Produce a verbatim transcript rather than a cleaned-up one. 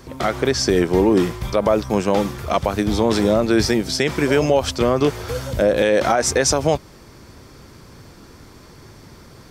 a crescer, evoluir. Trabalho com o João a partir dos onze anos, ele sempre veio mostrando é, é, essa vontade.